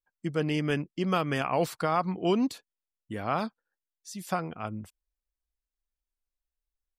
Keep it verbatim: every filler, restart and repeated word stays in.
übernehmen immer mehr Aufgaben und, ja, sie fangen an,